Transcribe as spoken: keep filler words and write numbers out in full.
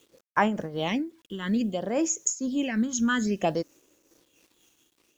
any rere any, la nit de Reis sigui la més màgica de totes.